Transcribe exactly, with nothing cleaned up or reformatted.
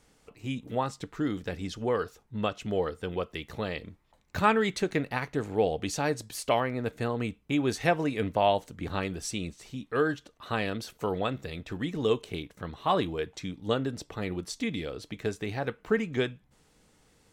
He wants to prove that he's worth much more than what they claim. Connery took an active role. Besides starring in the film, he, he was heavily involved behind the scenes. He urged Hyams, for one thing, to relocate from Hollywood to London's Pinewood Studios because they had a pretty good